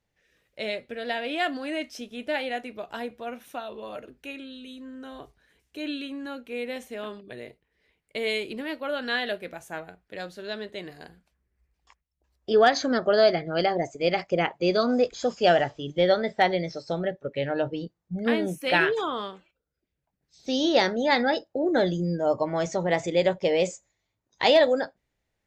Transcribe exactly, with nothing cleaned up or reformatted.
Eh, pero la veía muy de chiquita y era tipo, ay, por favor, qué lindo, qué lindo que era ese hombre. Eh, y no me acuerdo nada de lo que pasaba, pero absolutamente nada. Igual yo me acuerdo de las novelas brasileras que era de dónde, yo fui a Brasil, de dónde salen esos hombres porque no los vi Ah, ¿en nunca. serio? Sí, amiga, no hay uno lindo como esos brasileros que ves. Hay algunos,